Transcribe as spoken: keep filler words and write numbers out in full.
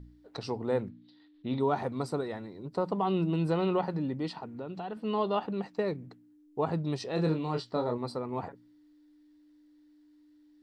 كشغلانه. يجي واحد مثلا، يعني انت طبعا من زمان الواحد اللي بيشحت ده انت عارف ان هو ده واحد محتاج، واحد مش قادر ان هو يشتغل مثلا، واحد